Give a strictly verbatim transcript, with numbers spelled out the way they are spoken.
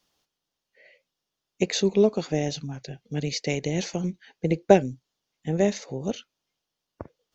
Ik soe gelokkich wêze moatte, mar ynstede dêrfan bin ik bang, en wêrfoar?